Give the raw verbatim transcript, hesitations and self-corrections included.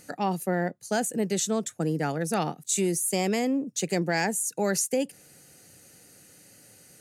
offer plus an additional twenty dollars off. Choose salmon, chicken breasts, or steak.